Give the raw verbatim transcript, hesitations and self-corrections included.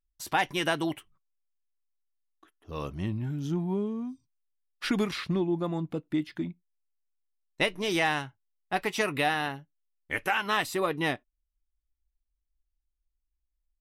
спать не дадут. — Кто меня звал? — шебуршнул Угомон под печкой. — Это не я, а кочерга. Это она сегодня